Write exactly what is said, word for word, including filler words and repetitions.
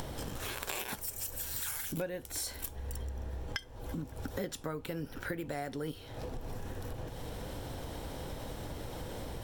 but it's it's broken pretty badly.